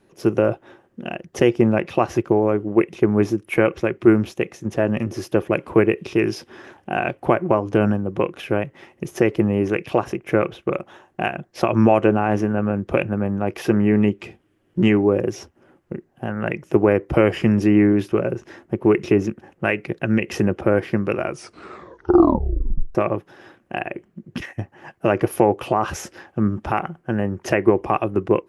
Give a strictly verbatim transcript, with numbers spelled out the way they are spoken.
to the uh, taking like classical like witch and wizard tropes like broomsticks and turning it into stuff like Quidditch is uh, quite well done in the books, right? It's taking these like classic tropes but uh, sort of modernizing them and putting them in like some unique new ways. And like the way potions are used, whereas like witch is like a mixing a potion, but that's sort of uh, like a full class and part and an integral part of the book.